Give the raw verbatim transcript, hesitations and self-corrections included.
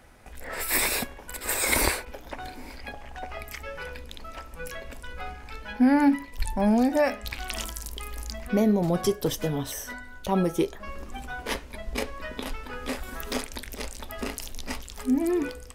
うん、おいしい。麺ももちっとしてます。タンムジ。うん。